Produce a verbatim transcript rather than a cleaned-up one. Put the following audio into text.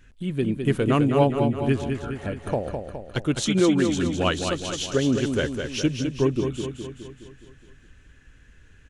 Even, Even if an unwelcome visitor had called, I could see no reason why such a strange effect should be produced.